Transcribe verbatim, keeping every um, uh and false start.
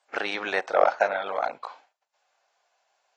horrible trabajar en el banco.